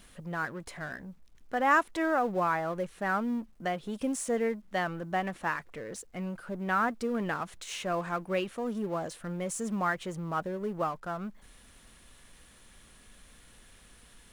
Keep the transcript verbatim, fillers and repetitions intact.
would not return. But after a while they found that he considered them the benefactors, and could not do enough to show how grateful he was for Missus March's motherly welcome